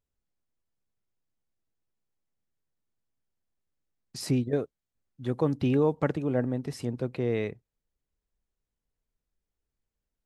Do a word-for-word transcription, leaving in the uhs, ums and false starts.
Sí, yo, yo contigo particularmente siento que